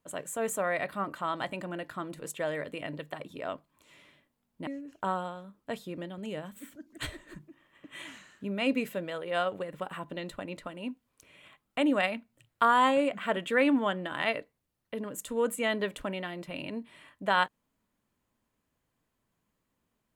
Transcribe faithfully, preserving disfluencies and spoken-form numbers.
I was like, so sorry, I can't come. I think I'm going to come to Australia at the end of that year. Now, you are a human on the earth. You may be familiar with what happened in twenty twenty. Anyway, I had a dream one night, and it was towards the end of twenty nineteen, that